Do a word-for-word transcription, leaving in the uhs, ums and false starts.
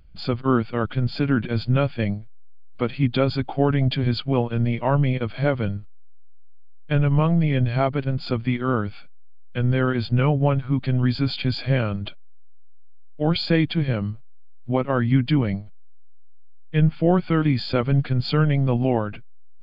of earth are considered as nothing, but he does according to his will in the army of heaven, and among the inhabitants of the earth, and there is no one who can resist his hand, or say to him, What are you doing? In four thirty-seven concerning the Lord,